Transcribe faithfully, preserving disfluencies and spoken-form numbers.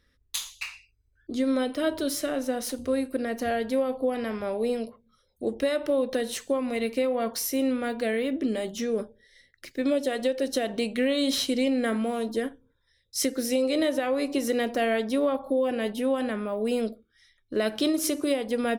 Jumatatu saa za asubuhi kunatarajiwa kuwa na mawingu. Upepo utachukua mwelekeo wa kusini magharibi na jua. Kipimo cha joto cha digrii ishirini na moja. Siku zingine za wiki zinatarajiwa kuwa na jua na mawingu, lakini siku ya Jumapili